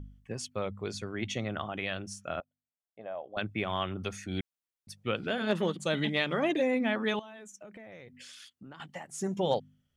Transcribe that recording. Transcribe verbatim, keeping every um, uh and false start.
this book was reaching an audience that, you know, went beyond the food. But then once I began writing, I realized, okay, not that simple.